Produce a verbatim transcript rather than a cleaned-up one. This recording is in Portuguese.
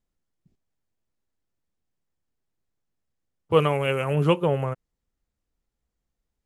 Pô, não, é, é um jogão, mano.